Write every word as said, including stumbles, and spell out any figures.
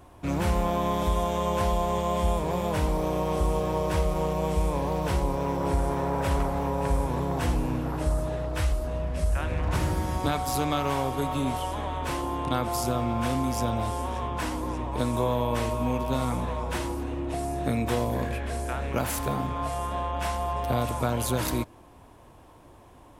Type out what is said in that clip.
نبض مرا بگیر، نبضم نمیزند، انگار مردم، انگار رفتم در برزخی.